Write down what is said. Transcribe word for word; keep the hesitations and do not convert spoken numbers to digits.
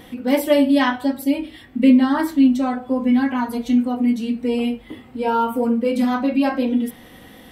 request रहेगी आप सबसे, बिना स्क्रीनशॉट को, बिना ट्रांजैक्शन को अपने जी पे या फोन पे, जहाँ पे भी आप पेमेंट